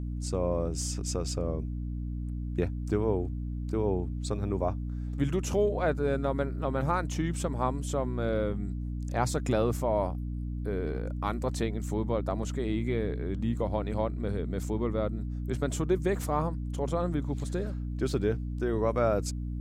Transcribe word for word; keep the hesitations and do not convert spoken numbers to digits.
Så, så, så, så ja, det var jo, det var jo sådan, han nu var. Vil du tro, at øh, når, man, når man har en type som ham, som øh, er så glad for øh, andre ting end fodbold, der måske ikke øh, lige går hånd i hånd med, med fodboldverdenen, hvis man tog det væk fra ham, tror du så, han ville kunne præstere? Det er jo så det. Det kan jo godt være, at